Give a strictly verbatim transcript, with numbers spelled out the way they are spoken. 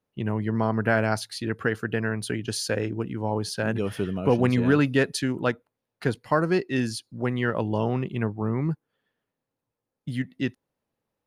you know, your mom or dad asks you to pray for dinner, and so you just say what you've always said. You go through the motions, but when you yeah. really get to like, because part of it is when you're alone in a room, you it